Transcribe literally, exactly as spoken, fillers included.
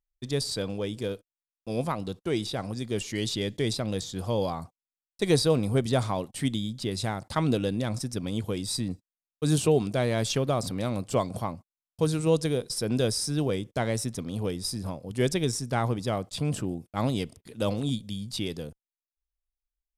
这些神为一个模仿的对象或是一个学习的对象的时候啊，这个时候你会比较好去理解一下他们的能量是怎么一回事，或是说我们大家修到什么样的状况，或是说这个神的思维大概是怎么一回事。我觉得这个是大家会比较清楚，然后也容易理解的。